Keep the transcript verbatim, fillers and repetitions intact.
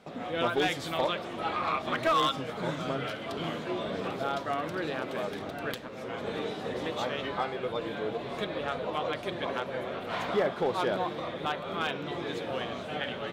Yeah, like legs, and I was like, ah, I can't! Nah, bro, I'm really happy. Really happy. Literally. And you look like you enjoyed it. Couldn't be happy. Well, I couldn't be happy. Yeah, of course, I'm yeah. Not, like, I'm not disappointed anyway.